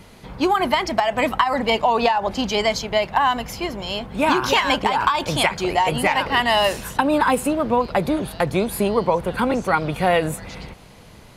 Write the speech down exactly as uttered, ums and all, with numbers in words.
You want to vent about it, but if I were to be like, oh yeah, well T J, then she'd be like, um, excuse me, yeah. you can't yeah. make, yeah. I, I can't exactly. do that. Exactly. You gotta kind of. I mean, I see where both, I do, I do see where both are coming from because